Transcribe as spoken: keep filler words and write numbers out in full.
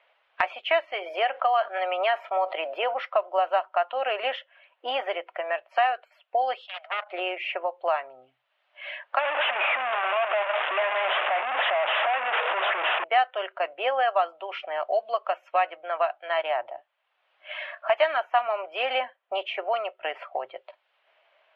А сейчас из зеркала на меня смотрит девушка, в глазах которой лишь изредка мерцают всполохи едва тлеющего пламени. Кажется, еще немного растленная старица оставит после себя только белое воздушное облако свадебного наряда. Хотя на самом деле ничего не происходит.